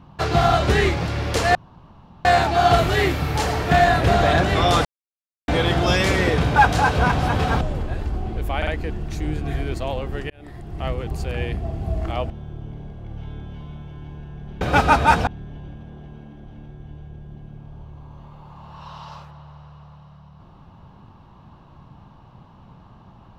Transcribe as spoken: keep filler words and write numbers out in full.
Family! Family! Family! Oh, getting laid. If I could choose to do this all over again, I would say I'll...